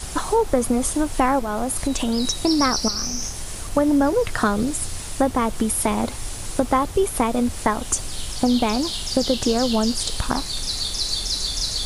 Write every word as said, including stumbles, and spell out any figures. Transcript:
The whole business of a farewell is contained in that line. When the moment comes, let that be said, let that be said and felt, and then let the dear ones depart.